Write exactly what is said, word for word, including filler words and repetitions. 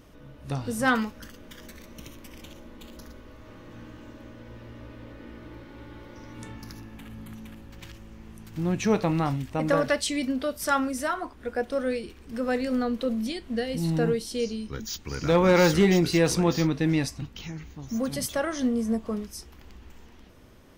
Да. Замок. Ну что там нам? Там Это дальше... вот очевидно тот самый замок, про который говорил нам тот дед, да, из mm. второй серии. Давай разделимся и осмотрим это место. Будь осторожен, незнакомец.